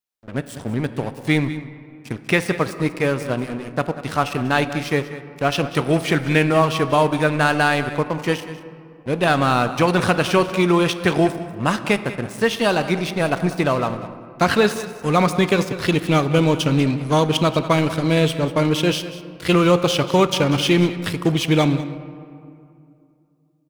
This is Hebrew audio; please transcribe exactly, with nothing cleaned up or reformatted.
באמת סכומים מטורפים של כסף על סניקרס, והייתה פה פתיחה של נייקי שהיה שם טירוף של בני נוער שבאו בגלל נעליים, וכל פעם שיש, לא יודע מה, ג'ורדן חדשות כאילו יש טירוף. מה הקטע? תנסה שנייה להגיד לי שנייה, להכניס לי לעולם. תכלס, עולם הסניקרס התחיל לפני הרבה מאוד שנים. כבר בשנת אלפיים וחמש ו-אלפיים ושש התחילו להיות השקות שאנשים חיכו בשבילם.